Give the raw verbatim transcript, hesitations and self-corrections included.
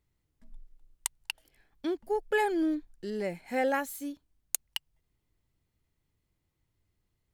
Ŋku kple nu le he la si.